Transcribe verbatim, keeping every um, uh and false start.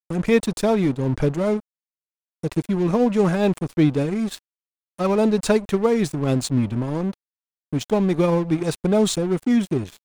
I am here to tell you, Don Pedro, that if you will hold your hand for three days, I will undertake to raise the ransom you demand, which Don Miguel de Espinosa refuses.